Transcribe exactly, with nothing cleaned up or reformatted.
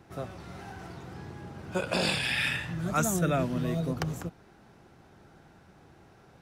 अस्सलाम वालेकुम।